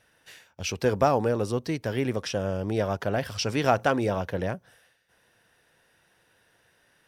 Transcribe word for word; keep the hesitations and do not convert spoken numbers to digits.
השוטר בא, אומר לזאתי, תראי לי בבקשה מי ירק עלייך, עכשיו היא ראתה מי ירק עליה,